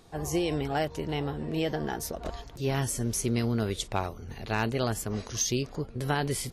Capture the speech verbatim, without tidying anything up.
Zimi, leti, nema nijedan dan slobodan. Ja sam Simeunović Paun. Radila sam u Krušiku dvadeset